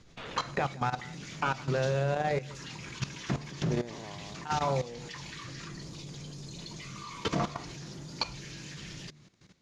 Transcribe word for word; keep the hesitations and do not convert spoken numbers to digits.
กลับมาตัดเลยเอา